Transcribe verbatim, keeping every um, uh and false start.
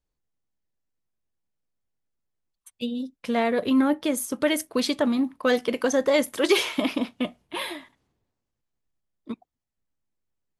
Sí, claro. Y no, que es súper squishy también. Cualquier cosa te destruye.